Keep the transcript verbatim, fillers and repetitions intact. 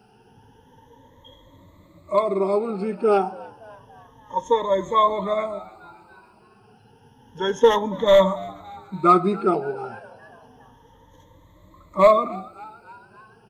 और राहुल जी का असर ऐसा होगा जैसा उनका दादी का हुआ है। और